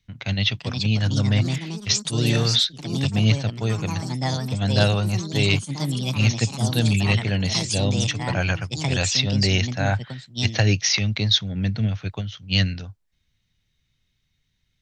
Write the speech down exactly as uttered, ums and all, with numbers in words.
que han hecho por mí, dándome estudios y también este apoyo que me, que me han dado en este, en este punto de mi vida que lo he necesitado mucho para la recuperación de esta, esta adicción que en su momento me fue consumiendo.